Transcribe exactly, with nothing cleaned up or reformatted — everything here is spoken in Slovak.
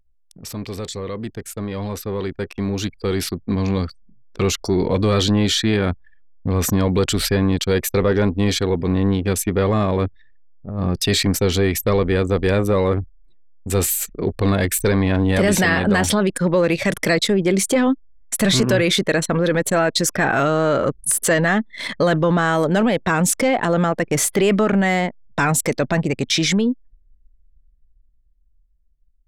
som to začal robiť, tak sa mi ohlasovali takí muži, ktorí sú možno trošku odvážnejší a vlastne oblečú si aj niečo extravagantnejšie, lebo není ich asi veľa, ale uh, teším sa, že ich stále viac a viac, ale zas úplne extrémy ani ja by som nedal. Teraz na Slavíkoch bol Richard Krajčo, videli ste ho? Strašne to rieši teraz samozrejme celá česká uh, scéna, lebo mal normálne pánske, ale mal také strieborné pánske topánky, také čižmy.